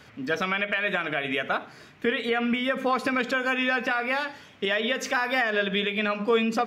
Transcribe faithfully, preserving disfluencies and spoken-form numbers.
जैसा मैंने पहले जानकारी दिया था। फिर एम बी ए फोर्थ सेमेस्टर का रिजल्ट आ गया, ए आई एच का आ गया, एल एल बी, लेकिन हमको इन सब